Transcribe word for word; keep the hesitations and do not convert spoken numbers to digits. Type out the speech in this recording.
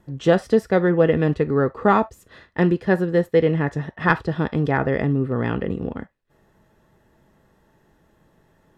just discovered what it meant to grow crops, and because of this, they didn't have to have to hunt and gather and move around anymore.